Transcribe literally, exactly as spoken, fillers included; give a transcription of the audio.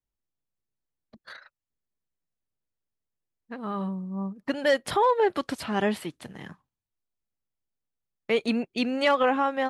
어, 근데 처음에부터 잘할 수 있잖아요. 왜 입, 입력을 하면